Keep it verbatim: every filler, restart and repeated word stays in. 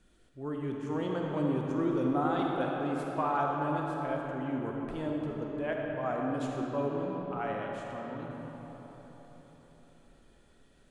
Were you dreaming when you drew the knife at least five minutes after you were pinned to the deck by Mister Bowman? I asked sternly.